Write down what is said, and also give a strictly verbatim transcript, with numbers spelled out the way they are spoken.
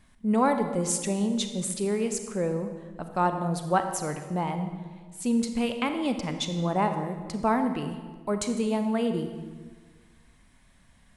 Nor did this strange, mysterious crew, of God knows what sort of men, seem to pay any attention whatever to Barnaby or to the young lady.